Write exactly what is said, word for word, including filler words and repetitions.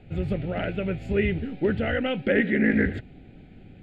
It's a surprise up its sleeve. We're talking about bacon in it.